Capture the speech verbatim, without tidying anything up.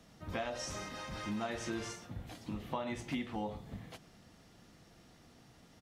best, the nicest, and the funniest people